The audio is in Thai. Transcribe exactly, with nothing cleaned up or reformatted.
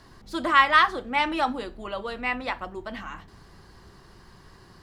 สุดท้ายล่าสุดแม่ไม่ยอมคุยกับกูแล้วเว้ยแม่ไม่อยากรับรู้ปัญหา